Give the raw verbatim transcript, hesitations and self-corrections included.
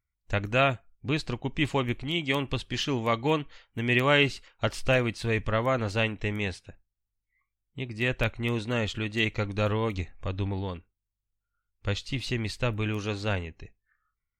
Тогда, быстро купив обе книги, он поспешил в вагон, намереваясь отстаивать свои права на занятое место. «Нигде так не узнаешь людей, как в дороге», — подумал он. Почти все места были уже заняты.